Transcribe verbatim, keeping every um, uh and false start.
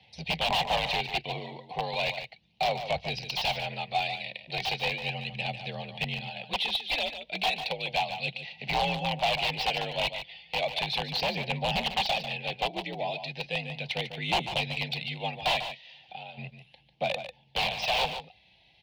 The people I'm not going to are the people who, who are like, oh, fuck this, it's a seven, I'm not buying it. Like, so they, they don't even have their own opinion on it, which is, you know, again, totally valid. Like, if you only want to buy games that are, like, you know, up to a certain standard, then one hundred percent, man. Like, vote with your wallet, do the thing that's right for you, play the games that you want to play. Um, but, but yeah, so,